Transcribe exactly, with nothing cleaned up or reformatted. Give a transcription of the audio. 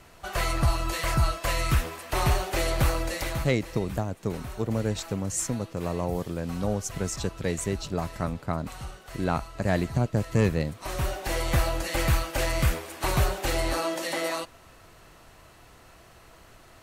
Hei tu, da tu, urmărește-mă sâmbătă la, la orele nouăsprezece treizeci la Cancan, la Realitatea T V.